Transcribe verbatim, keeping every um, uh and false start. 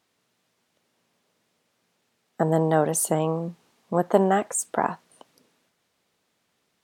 And then noticing with the next breath